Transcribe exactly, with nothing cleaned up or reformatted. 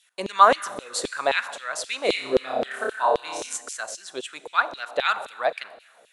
In the minds of those who come after us, we may be remembered for qualities and successes which we quite left out of the reckoning.